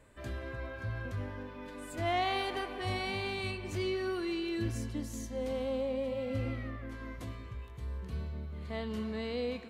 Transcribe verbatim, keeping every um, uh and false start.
Say the things you used to say and make